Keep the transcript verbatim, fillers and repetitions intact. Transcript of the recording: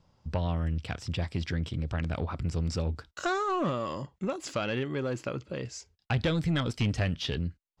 bar and Captain Jack is drinking. Apparently that all happens on Zog. Oh, that's fun. I didn't realise that was base. I don't think that was the intention.